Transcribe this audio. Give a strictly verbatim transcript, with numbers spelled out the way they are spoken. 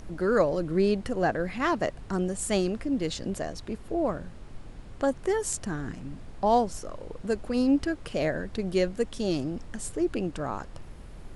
girl agreed to let her have it on the same conditions as before. But this time also the queen took care to give the king a sleeping draught.